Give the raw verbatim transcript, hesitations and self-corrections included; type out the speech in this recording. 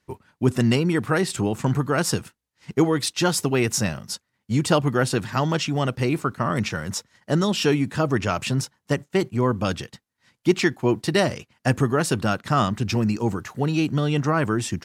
with the Name Your Price tool from Progressive. It works just the way it sounds. You tell Progressive how much you want to pay for car insurance, and they'll show you coverage options that fit your budget. Get your quote today at Progressive dot com to join the over twenty-eight million drivers who